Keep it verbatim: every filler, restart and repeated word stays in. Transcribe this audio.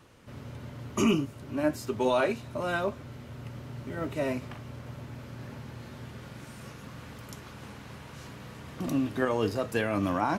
And that's the boy. Hello. You're okay. And the girl is up there on the rock.